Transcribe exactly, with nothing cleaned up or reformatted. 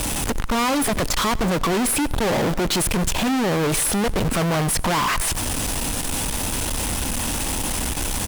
The prize at the top of a greasy pole which is continually slipping from one's grasp.